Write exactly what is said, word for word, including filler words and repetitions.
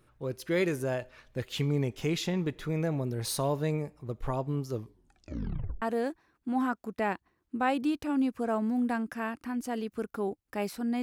What's great is that the communication between them when they're solving the problems of आरो महाकुटा बायदि थावनिफोराव मुंदांखा थानसालिफोरखौ गायसननाय